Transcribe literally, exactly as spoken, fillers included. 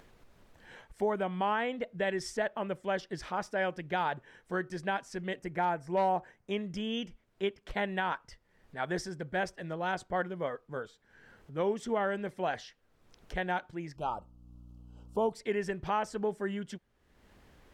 For the mind that is set on the flesh is hostile to God, for it does not submit to God's law. Indeed, it cannot. Now, this is the best and the last part of the verse. Those who are in the flesh cannot please God. Folks, it is impossible for you to